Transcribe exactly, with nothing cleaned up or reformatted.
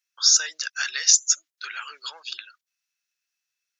Riverside à l'est de la rue Granville.